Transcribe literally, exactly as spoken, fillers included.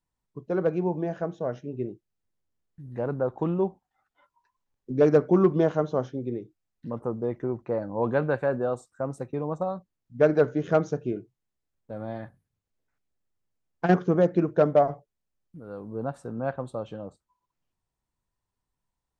كنت انا بجيبه ب مية وخمسة وعشرين جنيه. الجردل كله؟ الجردل كله ب مية وخمسة وعشرين جنيه. ما انت بتبيع كيلو بكام؟ هو الجردل فيها دي اصلا خمسة كيلو مثلا؟ الجردل فيه خمسة كيلو. تمام. انا كنت ببيع الكيلو بكام بقى؟ بنفس ال مية وخمسة وعشرين اصلا.